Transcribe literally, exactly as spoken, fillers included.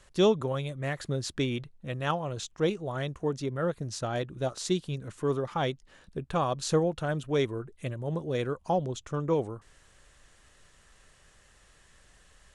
still going at maximum speed and now on a straight line towards the American side without seeking a further height, the Taube several times wavered and a moment later almost turned over.